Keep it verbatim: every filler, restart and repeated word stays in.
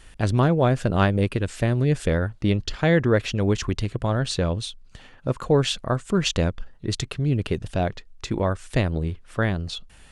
As my wife and I make it a family affair, the entire direction in which we take upon ourselves, of course, our first step is to communicate the fact to our family friends.